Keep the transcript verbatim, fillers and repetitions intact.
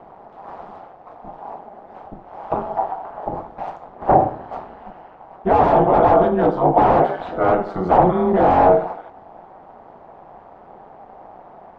Ja, aber da sind wir soweit äh, zusammengehalten.